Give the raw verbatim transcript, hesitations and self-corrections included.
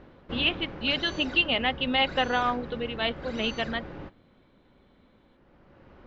ये ये जो थिंकिंग है ना कि मैं कर रहा हूँ तो मेरी वाइफ को नहीं करना